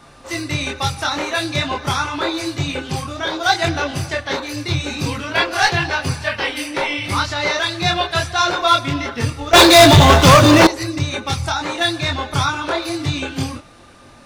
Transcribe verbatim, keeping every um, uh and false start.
పచ్చని రంగేమో ప్రాణమైంది మూడు రంగుల జెండా ముచ్చటయింది మూడు రంగుల జెండా ముచ్చటయింది ఆశయ రంగేమో కష్టాలు బాబింది తెలుపు రంగేమో తోడు నిలిచింది పచ్చని రంగేమో ప్రాణమైంది